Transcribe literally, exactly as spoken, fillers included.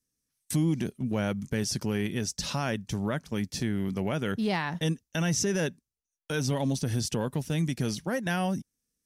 food web basically is tied directly to the weather. Yeah. And and I say that as almost a historical thing because right now